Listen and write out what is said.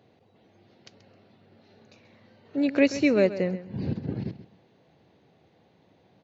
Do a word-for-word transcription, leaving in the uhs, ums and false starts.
Некрасивая ты.